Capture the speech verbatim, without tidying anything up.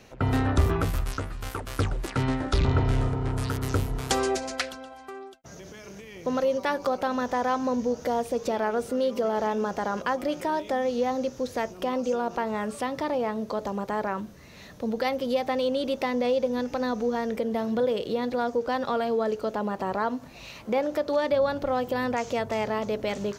Pemerintah Kota Mataram membuka secara resmi gelaran Mataram Agriculture yang dipusatkan di lapangan Sangkareang, Kota Mataram. Pembukaan kegiatan ini ditandai dengan penabuhan gendang bele yang dilakukan oleh Wali Kota Mataram dan Ketua Dewan Perwakilan Rakyat Daerah D P R D